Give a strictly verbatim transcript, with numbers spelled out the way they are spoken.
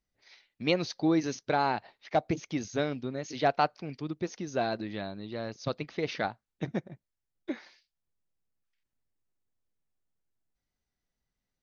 menos coisas para ficar pesquisando, né? Você já tá com tudo pesquisado já, né? Já só tem que fechar.